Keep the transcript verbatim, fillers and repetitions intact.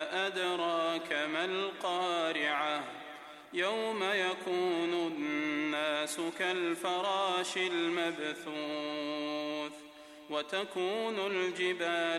أدراك ما القارعة يوم يكون الناس كالفراش المبثوث وتكون الجبال